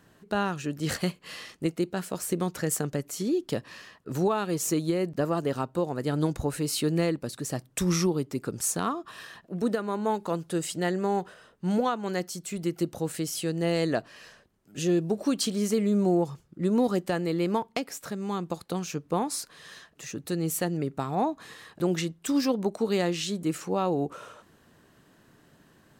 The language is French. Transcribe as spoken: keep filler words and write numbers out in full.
Part, je dirais, n'était pas forcément très sympathique, voire essayait d'avoir des rapports, on va dire, non professionnels, parce que ça a toujours été comme ça. Au bout d'un moment, quand euh, finalement, moi, mon attitude était professionnelle, j'ai beaucoup utilisé l'humour. L'humour est un élément extrêmement important, je pense. Je tenais ça de mes parents. Donc, j'ai toujours beaucoup réagi, des fois, au...